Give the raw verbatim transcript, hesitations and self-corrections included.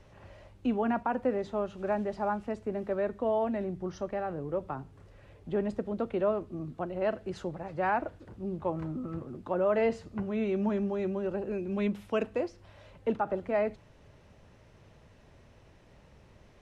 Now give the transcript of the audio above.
Y buena parte de esos grandes avances tienen que ver con el impulso que ha dado Europa. Yo en este punto quiero poner y subrayar con colores muy, muy, muy, muy, muy fuertes el papel que ha hecho